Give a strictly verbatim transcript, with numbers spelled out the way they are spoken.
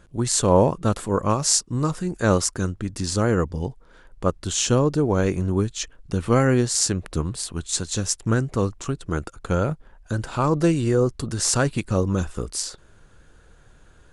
We saw that for us nothing else can be desirable but to show the way in which the various symptoms which suggest mental treatment occur and how they yield to the psychical methods.